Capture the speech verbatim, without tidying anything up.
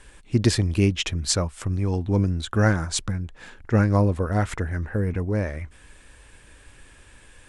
He disengaged himself from the old woman's grasp and, drawing Oliver after him, hurried away.